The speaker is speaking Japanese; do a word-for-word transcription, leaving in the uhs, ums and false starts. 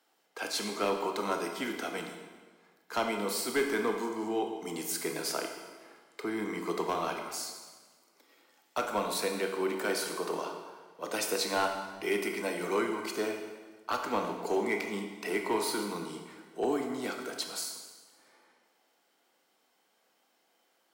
立ち向かうことができるために、神のすべての武具を身につけなさいという御言葉があります。悪魔の戦略を理解することは、私たちが霊的な鎧を着て悪魔の攻撃に抵抗するのに大いに役立ちます。